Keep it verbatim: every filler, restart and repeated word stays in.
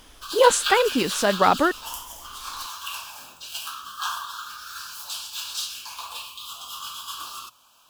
Yes, thank you, said Robert.